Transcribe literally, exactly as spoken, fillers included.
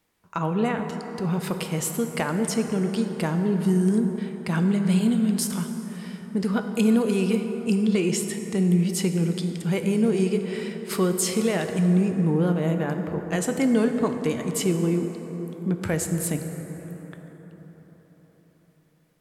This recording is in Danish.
Aflært, du har forkastet gammel teknologi, gammel viden, gamle vanemønstre. Men du har endnu ikke indlæst den nye teknologi. Du har endnu ikke fået tillært en ny måde at være i verden på. Altså det nulpunkt der i teori med presencing.